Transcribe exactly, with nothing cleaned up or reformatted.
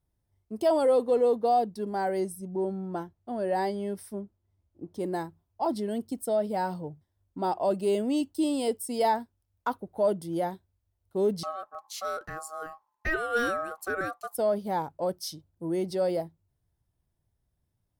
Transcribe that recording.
nke nwere ogologo ọdụ mara ezigbo mma. O nwere anyaụfụ nke na ọ jụrụ nkịta ọhịa ahụ ma ọ ga-enwe ike inyetụ ya akụkụ ọdụ ya ka o ji nkịta ọhịa ọchị o wee jụọ ya